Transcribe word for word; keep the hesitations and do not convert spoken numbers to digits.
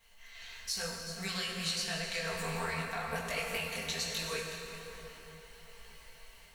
So really, we just gotta get over worrying about what they think and just do it